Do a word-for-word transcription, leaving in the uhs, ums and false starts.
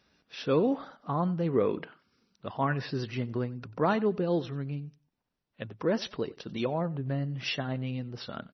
So on they rode, the harnesses jingling, the bridle bells ringing, and the breastplates of the armed men shining in the sun.